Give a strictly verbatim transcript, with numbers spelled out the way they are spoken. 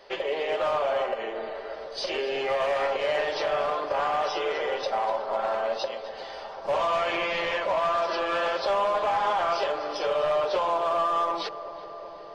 七月延生大学超开心，我与我子走大行者中。